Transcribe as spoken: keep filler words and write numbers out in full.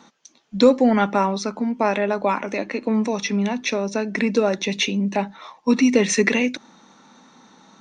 Dopo una pausa compare la guardia che con voce minacciosa gridò a Giacinta: – Udite il segreto?